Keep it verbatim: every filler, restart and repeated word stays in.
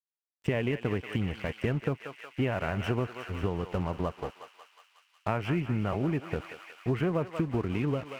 фиолетово-синих оттенков и оранжевых с золотом облаков. А жизнь на улицах уже вовсю бурлила